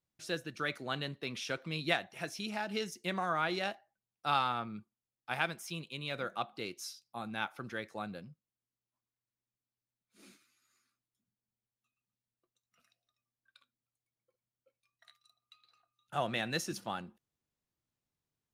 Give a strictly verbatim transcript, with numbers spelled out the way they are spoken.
says the Drake London thing shook me. Yeah. Has he had his M R I yet? Um, I haven't seen any other updates on that from Drake London. Oh man, this is fun.